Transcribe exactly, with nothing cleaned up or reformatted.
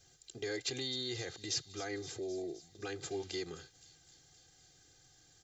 They actually have this blindfold blindfold game. Uh.